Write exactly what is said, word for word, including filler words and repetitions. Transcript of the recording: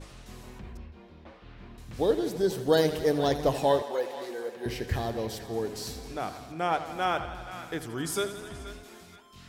Where does this rank in like the heartbreak meter of your Chicago sports? Nah, not, not, it's recent.